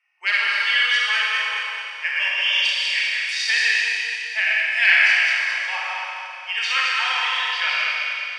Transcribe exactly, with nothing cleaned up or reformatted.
Whoever hears my word and believes in him and sent it has eternal life. He does not come into judgment,